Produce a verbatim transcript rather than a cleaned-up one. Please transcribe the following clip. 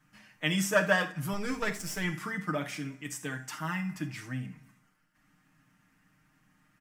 And he said that Villeneuve likes to say in pre-production, it's their time to dream.